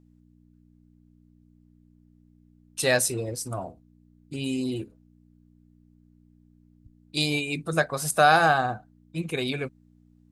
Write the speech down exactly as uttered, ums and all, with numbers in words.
Sí, así es, no. Y, y pues la cosa está increíble.